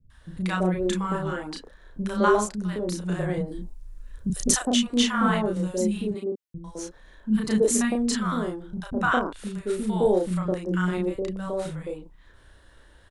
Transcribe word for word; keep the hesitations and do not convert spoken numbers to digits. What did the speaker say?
the gathering twilight, the last glimpse of Erin, the touching chime of those evening bells, and at the same time a bat flew forth from the ivied belfry.